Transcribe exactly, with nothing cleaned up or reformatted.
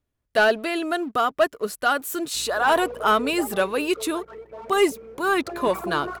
طٲلبہ علمن باپت استاد سنٛد شرارت آمیز رویہٕ چھ پٔزۍ پٲٹھۍ خوفناک۔